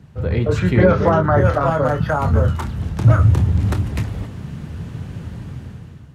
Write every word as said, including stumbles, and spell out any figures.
The H Q. She's gonna fly my chopper.